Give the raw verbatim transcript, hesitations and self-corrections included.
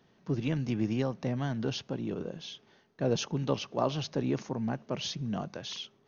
Podríem dividir el tema en dos períodes, cadascun dels quals estaria format per cinc notes.